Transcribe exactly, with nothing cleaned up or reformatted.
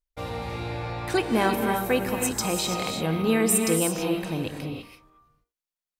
Click now for a free consultation at your nearest D M K clinic.